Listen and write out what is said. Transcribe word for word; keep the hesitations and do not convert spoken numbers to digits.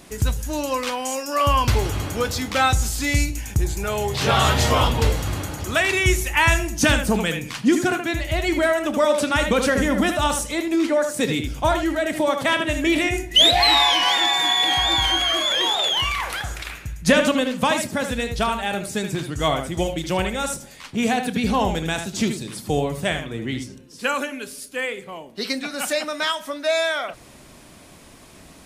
It's a full-on rumble. What you about to see is no John Trumbull. Ladies and gentlemen, you could have been anywhere in the world tonight, but you're here with us in New York City. Are you ready for a cabinet meeting? Gentlemen, Vice President John Adams sends his regards. He won't be joining us. He had to be home in Massachusetts for family reasons. Tell him to stay home. He can do the same amount from there.